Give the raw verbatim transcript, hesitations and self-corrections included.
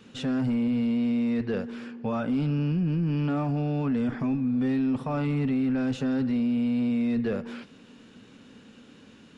شهيد وإنه لحب الخير لشديد